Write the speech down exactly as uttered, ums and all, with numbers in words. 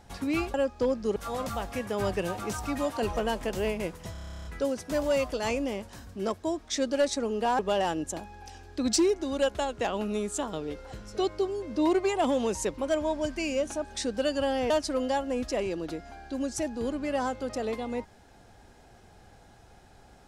पृथ्वी तो दूर और बाकी नवग्रह इसकी वो कल्पना कर रहे हैं। तो उसमें वो एक लाइन है, नको क्षुद्र श्रृंगार बळांचा तुझी दूरता त्याहुनी सावे, तो तुम दूर भी रहो मुझसे। मगर वो बोलती ये सब क्षुद्र ग्रह है, श्रृंगार नहीं चाहिए मुझे, तू मुझसे दूर भी रहा तो चलेगा। मैं